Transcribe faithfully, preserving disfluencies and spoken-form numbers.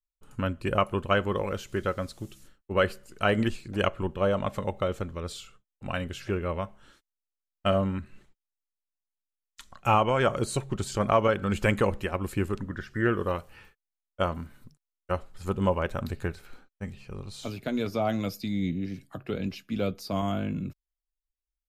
Ich meine, Diablo drei wurde auch erst später ganz gut. Wobei ich eigentlich Diablo drei am Anfang auch geil fand, weil das um einiges schwieriger war. Ähm, aber ja, es ist doch gut, dass sie dran arbeiten. Und ich denke auch, Diablo vier wird ein gutes Spiel. Oder ähm, ja, es wird immer weiterentwickelt, denke ich. Also, das also ich kann dir sagen, dass die aktuellen Spielerzahlen